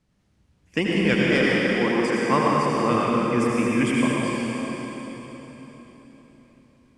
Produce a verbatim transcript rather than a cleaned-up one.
Thinking of him or to come us alone gives me goosebumps.